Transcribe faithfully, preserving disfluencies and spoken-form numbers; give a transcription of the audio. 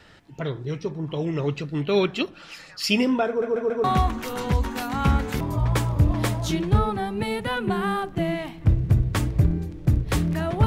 perdón, de ocho punto uno a ocho punto ocho. Sin embargo,